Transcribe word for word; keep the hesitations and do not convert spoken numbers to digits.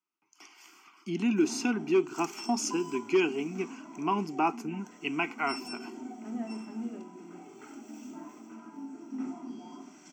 Il est le seul biographe français de Göring, Mountbatten et MacArthur.